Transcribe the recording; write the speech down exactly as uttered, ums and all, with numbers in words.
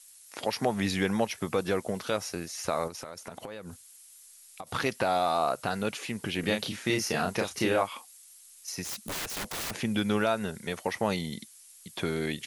franchement, visuellement, tu peux pas dire le contraire, c'est, ça, ça reste incroyable. Après, t'as, t'as un autre film que j'ai bien kiffé, c'est Interstellar. C'est, c'est un film de Nolan, mais franchement, il, il, te, il